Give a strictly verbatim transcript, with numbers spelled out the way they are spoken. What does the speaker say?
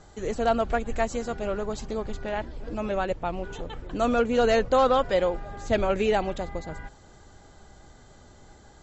Estoy dando prácticas y eso, pero luego si tengo que esperar no me vale para mucho. No me olvido del todo, pero se me olvida muchas cosas.